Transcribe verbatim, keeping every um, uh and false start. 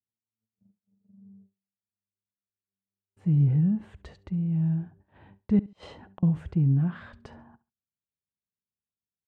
Sie hilft dir, dich auf die Nacht